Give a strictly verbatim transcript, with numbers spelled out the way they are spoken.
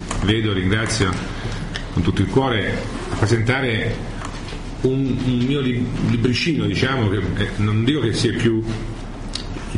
Vedo, ringrazio con tutto il cuore a presentare un, un mio libricino, diciamo, che eh, non dico che sia più